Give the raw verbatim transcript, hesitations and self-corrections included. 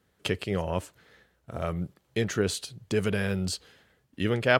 kicking off, um, interest, dividends, even capital